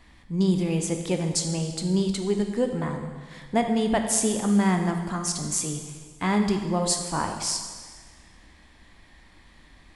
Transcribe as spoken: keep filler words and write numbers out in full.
Neither is it given to me to meet with a good man. Let me but see a man of constancy, and it will suffice.